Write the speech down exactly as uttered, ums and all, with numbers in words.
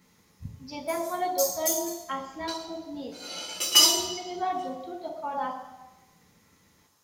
جدا مال دختر این اصلا خوب نیست. همین اینو ببر دکتر تا کار دست